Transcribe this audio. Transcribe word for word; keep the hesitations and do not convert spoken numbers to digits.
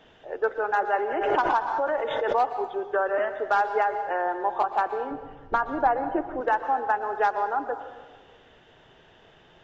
دکتر نظری یک تفکر اشتباه وجود داره تو بعضی از مخاطبین مبنی بر اینکه کودکان و نوجوانان به